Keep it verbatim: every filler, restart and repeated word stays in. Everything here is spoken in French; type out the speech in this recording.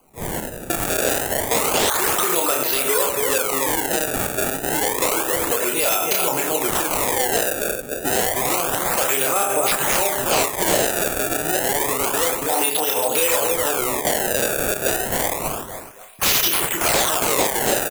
Selon MacGregor, la donnée a énormément de choses. Ça fait la main pour en étant inventaire.